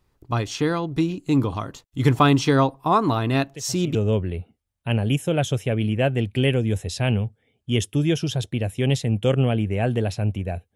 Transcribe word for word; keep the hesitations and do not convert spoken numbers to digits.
by Cheryl B. Engelhardt. You can find Cheryl online at C D. Doble. Analizo la sociabilidad del clero diocesano y estudio sus aspiraciones en torno al ideal de la santidad.